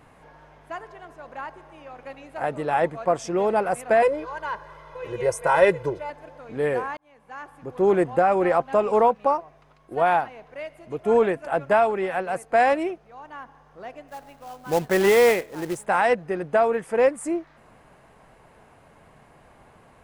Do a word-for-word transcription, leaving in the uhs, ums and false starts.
Sada će nam se obratiti organizator. ادي لعيبه برشلونه الاسباني اللي بيستعدوا لبطوله دوري ابطال اوروبا وبطوله الدوري الاسباني. مونبلييه اللي بيستعد للدوري الفرنسي.